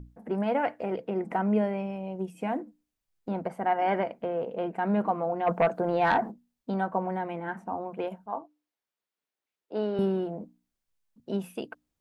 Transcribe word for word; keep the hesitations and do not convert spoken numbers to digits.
Primero, el, el cambio de visión y empezar a ver eh, el cambio como una oportunidad y no como una amenaza o un riesgo. Y, y sí,